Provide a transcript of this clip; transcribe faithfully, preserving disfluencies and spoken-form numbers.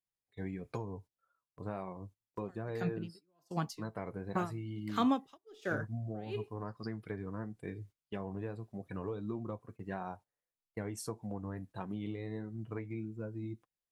que vio todo. O sea, vos ya company, ves but you also want to un atardecer um, así become a publisher, hermoso, right? con una cosa impresionante, y a uno ya eso como que no lo deslumbra porque ya, ya ha visto como noventa mil en reels así